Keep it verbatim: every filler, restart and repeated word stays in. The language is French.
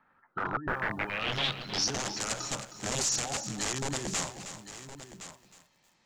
Rue d'Amboise, zéro quatre, neuf cents Méo-les-Bains